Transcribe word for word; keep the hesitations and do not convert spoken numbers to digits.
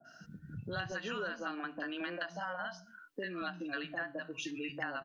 Les ajudes al manteniment de sales tenen la finalitat de possibilitar la